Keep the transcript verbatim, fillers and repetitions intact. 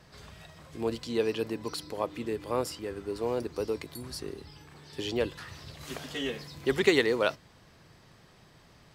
Ils m'ont dit qu'il y avait déjà des box pour Rapide et Prince s'il y avait besoin, des paddocks et tout, c'est génial. Il n'y a plus qu'à y aller. Il n'y a plus qu'à y aller, voilà.